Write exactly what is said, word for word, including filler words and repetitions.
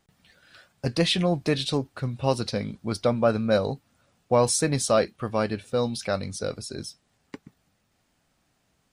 Additional digital compositing was done by the mill, while CineSight provided film scanning services.